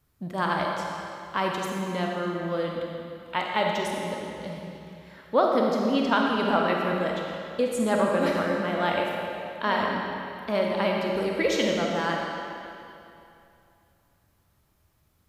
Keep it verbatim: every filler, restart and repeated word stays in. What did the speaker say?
that I just never would, I, I've just, welcome to me talking about my privilege. It's never been a part of my life. Um, and I'm deeply appreciative of that.